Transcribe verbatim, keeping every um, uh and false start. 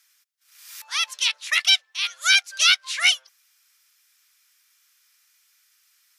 Let's get trickin' and let's get treat!